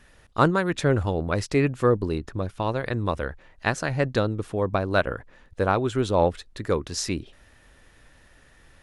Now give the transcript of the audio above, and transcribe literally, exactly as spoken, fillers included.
On my return home, I stated verbally to my father and mother, as I had done before by letter, that I was resolved to go to sea.